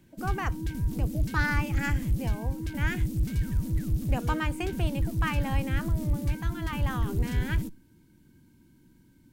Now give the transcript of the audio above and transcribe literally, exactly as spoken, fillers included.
ก็แบบเดี๋ยวกูไปอ่ะเดี๋ยวนะเดี๋ยวประมาณสิ้นปีนี้กูไปเลยนะมึงมึงไม่ต้องอะไรหรอกนะ